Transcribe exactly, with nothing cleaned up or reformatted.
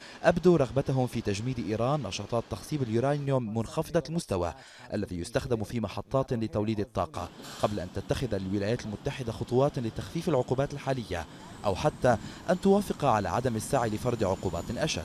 أبدوا رغبتهم في تجميد إيران نشاطات تخصيب اليورانيوم منخفضة المستوى الذي يستخدم في محطات لتوليد الطاقة، قبل أن تتخذ الولايات المتحدة خطوات لتخفيف العقوبات الحالية أو حتى أن توافق على عدم السعي لفرض عقوبات أشد.